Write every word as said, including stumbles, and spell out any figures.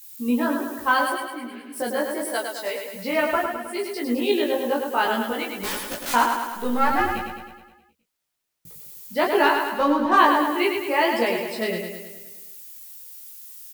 निहंग खालसा सदस्य सब छै जे अपन विशिष्ट नील रंगक पारंपरिक वस्त्र आ दुमाना जकरा बहुधा अलंकृत कयल जाइत छै।